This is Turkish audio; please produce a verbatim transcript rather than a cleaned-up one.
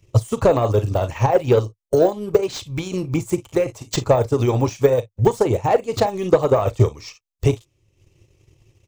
Su kanallarından her yıl on beş bin bisiklet çıkartılıyormuş ve bu sayı her geçen gün daha da artıyormuş. Peki